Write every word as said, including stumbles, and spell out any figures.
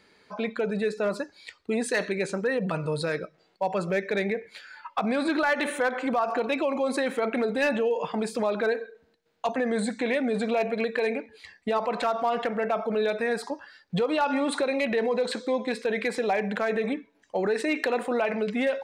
Click कर दीजिए इस तरह से, तो इस एप्लीकेशन पे ये बंद हो जाएगा। वापस बैक करेंगे। अब म्यूजिक लाइट इफेक्ट की बात करते हैं, कौन कौन से इफेक्ट मिलते हैं जो हम इस्तेमाल करें अपने म्यूजिक के लिए। म्यूजिक लाइट पे क्लिक करेंगे, यहाँ पर चार पांच टेम्पलेट आपको मिल जाते हैं। इसको जो भी आप यूज करेंगे, डेमो देख सकते हो किस तरीके से लाइट दिखाई देगी, और ऐसे ही कलरफुल लाइट मिलती है।